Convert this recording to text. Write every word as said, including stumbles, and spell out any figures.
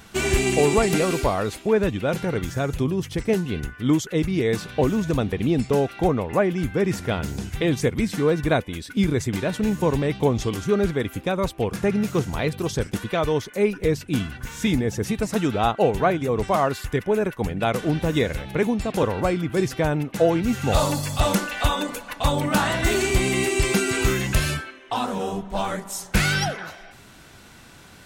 O'Reilly Auto Parts puede ayudarte a revisar tu luz check engine, luz A B S o luz de mantenimiento con O'Reilly Veriscan. El servicio es gratis y recibirás un informe con soluciones verificadas por técnicos maestros certificados A S E. Si necesitas ayuda, O'Reilly Auto Parts te puede recomendar un taller. Pregunta por O'Reilly Veriscan hoy mismo. Oh, oh, oh, O'Reilly Auto Parts.